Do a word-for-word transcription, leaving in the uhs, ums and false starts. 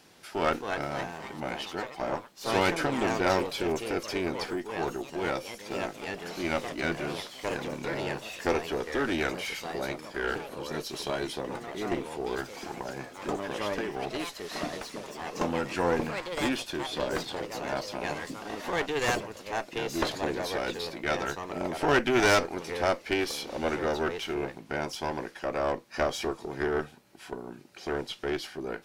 foot uh, in my strip pile. So I trimmed them down to a fifteen and three quarter width to clean up the edges, and uh, cut it to a thirty inch length here, because that's the size I'm aiming for for my drill press table. I'm going to join these two sides with the math on. Before I do that with the top piece, these clean sides together. Uh, before I do that with the top piece, I'm going to go over to the bandsaw. I'm going to cut out half circle here for clearance space for the